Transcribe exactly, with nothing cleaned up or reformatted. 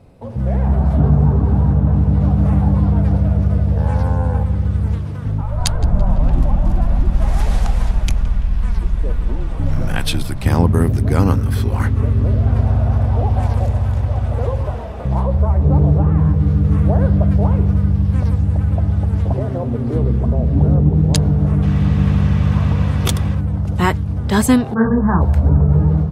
Matches the caliber of the gun on the floor. I'll try some of that. Where's the plate? Can't help but feel it's called where's the plate. That doesn't really help.